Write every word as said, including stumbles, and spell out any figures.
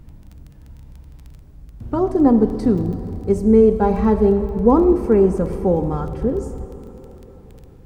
Filter number two is made by having one phrase of four mantras,